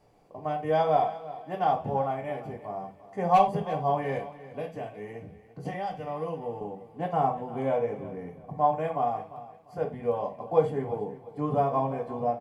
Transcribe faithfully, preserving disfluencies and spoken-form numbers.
အမှန်တရားကမျက်နှာပေါ်နိုင်တဲ့အချိန်မှာခေဟောင်းစနစ်ဟောင်းရဲ့လက်ကျန်တွေအချိန်ကကျွန်တော်တို့ကိုမျက်နှာမူခဲ့ရတဲ့လူတွေအမှောင်ထဲမှာဆက်ပြီးတော့အကွက်ရွှေ့ဖို့ကြိုးစားကောင်းတဲ့ကြိုးစား